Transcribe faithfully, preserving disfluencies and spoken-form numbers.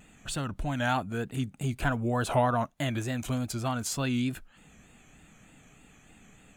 or so to point out that he, he kind of wore his heart on and his influences on his sleeve.